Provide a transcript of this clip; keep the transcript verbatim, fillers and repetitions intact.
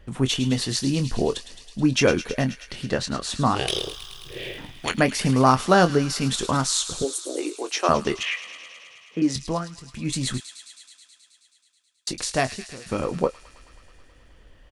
of which he misses the import. We joke, and he does not smile. What makes him laugh loudly seems to us horseplay or childish. He is blind to beauties which ecstatic over what